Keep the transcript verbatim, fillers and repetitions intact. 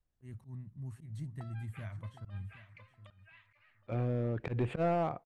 ويكون مفيد جدا لدفاع برشلونة؟ آه كدفاع